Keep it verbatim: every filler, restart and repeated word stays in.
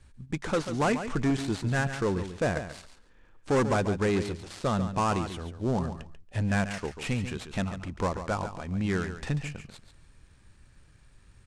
Because light produces natural effects, for by the rays of the sun bodies are warmed, and natural changes cannot be brought about by mere intentions.